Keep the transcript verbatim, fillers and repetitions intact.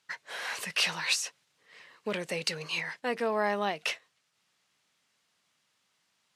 The killers. What are they doing here? I go where I like.